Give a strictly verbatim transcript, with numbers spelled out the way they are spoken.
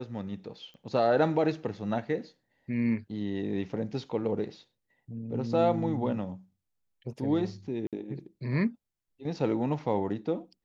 monitos. O sea, eran varios personajes Mm, y de diferentes colores. Pero estaba muy mm, bueno. ¿Tú, Pokémon. este, Ujú. tienes alguno favorito?